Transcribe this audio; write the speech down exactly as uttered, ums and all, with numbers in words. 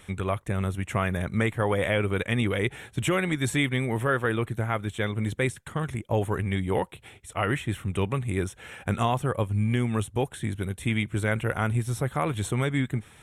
the lockdown as we try and uh, make our way out of it anyway. So joining me this evening, we're very, very lucky to have this gentleman. He's based currently over in New York. He's Irish. He's from Dublin. He is an author of numerous books. He's been a T V presenter and he's a psychologist. So maybe we can